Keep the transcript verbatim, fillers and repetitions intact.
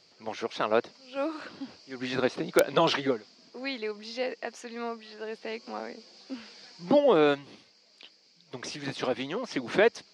Bonjour Charlotte. Bonjour. Il est obligé de rester, Nicolas? Non, je rigole. Oui, il est obligé, absolument obligé de rester avec moi, oui. Bon, euh, donc si vous êtes sur Avignon, c'est où vous faites?